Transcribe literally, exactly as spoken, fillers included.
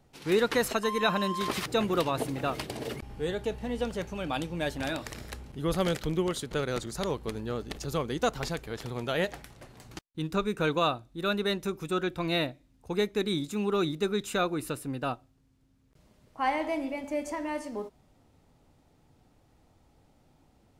왜 이렇게 사재기를 하는지 직접 물어봤습니다. 왜 이렇게 편의점 제품을 많이 구매하시나요? 이거 사면 돈도 벌 수 있다 그래가지고 사러 왔거든요. 죄송합니다. 이따 다시 할게요. 죄송합니다. 예. 인터뷰 결과 이런 이벤트 구조를 통해 고객들이 이중으로 이득을 취하고 있었습니다. 과열된 이벤트에 참여하지 못